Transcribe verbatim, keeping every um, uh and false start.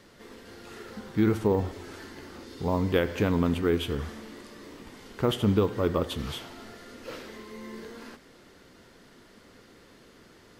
Beautiful long deck gentleman's racer, custom built by Butson's.